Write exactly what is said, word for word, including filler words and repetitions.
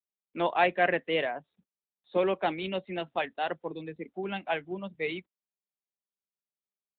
No hay carreteras, solo caminos sin asfaltar por donde circulan algunos vehículos.